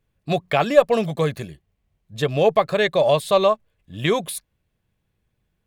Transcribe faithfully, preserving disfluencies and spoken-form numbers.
ମୁଁ କାଲି ଆପଣଙ୍କୁ କହିଥିଲି ଯେ ମୋ ପାଖରେ ଏକ ଅସଲ ଲ୍ୟୁକ୍ସ